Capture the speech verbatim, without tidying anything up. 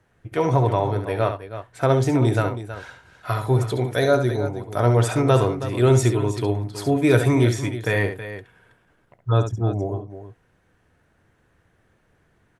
뿅 하고 나오면 내가 사람 심리상 아, 거기서 조금 떼가지고 뭐 다른 걸 산다든지 이런 식으로 좀 소비가 생길 수 있대. 그래가지고 뭐